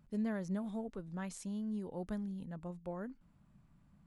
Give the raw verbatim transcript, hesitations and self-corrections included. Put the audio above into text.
Then there is no hope of my seeing you openly and above board?